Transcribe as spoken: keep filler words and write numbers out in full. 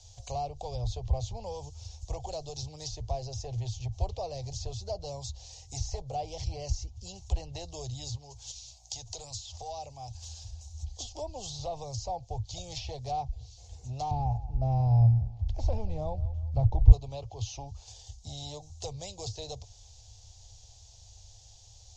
claro qual é o seu próximo novo. Procuradores municipais a serviço de Porto Alegre e seus cidadãos, e Sebrae R S Empreendedorismo, que transforma. Vamos avançar um pouquinho e chegar na, na essa reunião da cúpula do Mercosul, e eu também gostei da